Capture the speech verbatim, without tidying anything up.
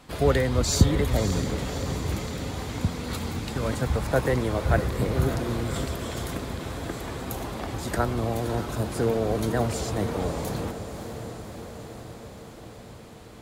恒例の仕入れタイムで、今日はちょっと二手に分かれて時間の活用を見直ししないと。